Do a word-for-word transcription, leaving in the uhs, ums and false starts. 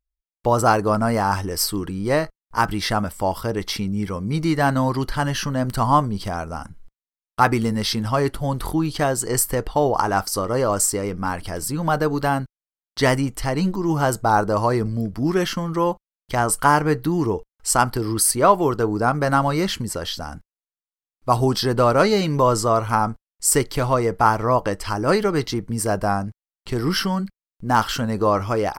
بازرگانای اهل سوریه ابریشم فاخر چینی رو میدیدن و رو تنشون امتحان میکردن. قبیله نشین‌های تندخویی که از استپ‌ها و علفزارای آسیای مرکزی اومده بودن، جدیدترین گروه از برده‌های موبورشون رو که از غرب دور و سمت روسیه آورده بودن به نمایش میذاشتن و حجره‌دارای این بازار هم سکه‌های براق طلایی رو به جیب میزدن که روشون نقش و نگارهای